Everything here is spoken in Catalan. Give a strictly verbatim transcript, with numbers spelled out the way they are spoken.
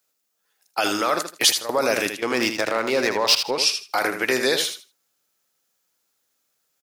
Al nord es troba la regió mediterrània de boscos, arbredes.